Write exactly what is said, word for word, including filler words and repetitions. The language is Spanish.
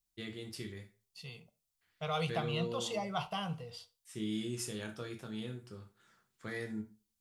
y aquí en Chile. Sí. Pero avistamientos sí hay Pero bastantes. sí, sí hay harto avistamiento. Pueden.